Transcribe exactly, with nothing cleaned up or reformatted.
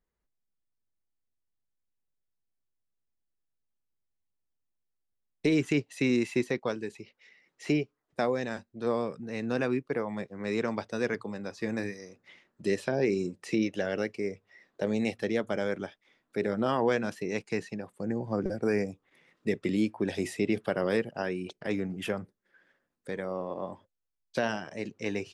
Sí, sí, sí, sí sé cuál decís. Sí, está buena. Yo eh, no la vi, pero me, me dieron bastantes recomendaciones de, de esa y sí, la verdad que también estaría para verla. Pero no, bueno, sí, es que si nos ponemos a hablar de, de películas y series para ver, hay, hay un millón. Pero ya el, elegir